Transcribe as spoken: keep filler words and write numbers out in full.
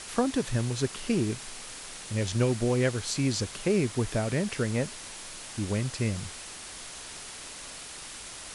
In front of him was a cave, and as no boy ever sees a cave without entering it, he went in.